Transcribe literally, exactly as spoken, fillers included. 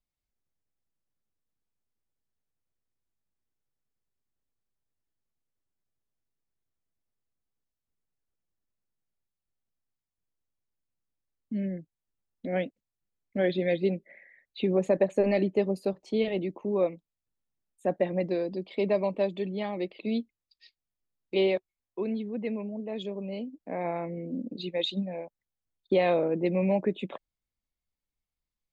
Mmh. Oui, oui, j'imagine. Tu vois sa personnalité ressortir et du coup, hem, ça permet de de créer davantage de liens avec lui et heu, au niveau des moments de la journée, hem, j'imagine, heu, qu'il y a, heu, des moments que tu